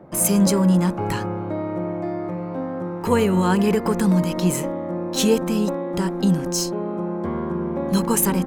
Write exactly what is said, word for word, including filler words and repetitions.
戦場になった。声を上げることもできず消えていった命。残され